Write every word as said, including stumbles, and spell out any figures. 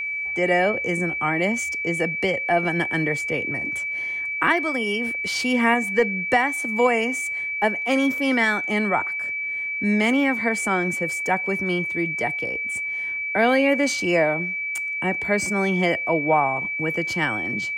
Ditto is an artist is a bit of an understatement. I believe she has the best voice of any female in rock. Many of her songs have stuck with me through decades. Earlier this year, I personally hit a wall with a challenge.